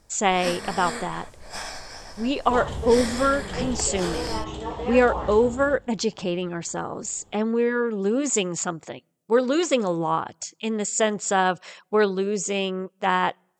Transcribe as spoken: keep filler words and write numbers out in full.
say about that. We are over-consuming. We are over-educating ourselves, and we're losing something. We're losing a lot in the sense of we're losing that